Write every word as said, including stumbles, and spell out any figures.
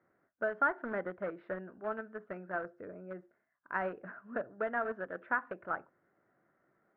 But aside from meditation, one of the things I was doing is I, when I was at a traffic light,